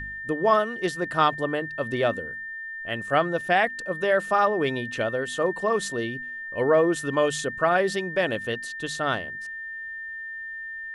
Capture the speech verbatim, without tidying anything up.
The one is the complement of the other, and from the fact of their following each other so closely arose the most surprising benefits to science.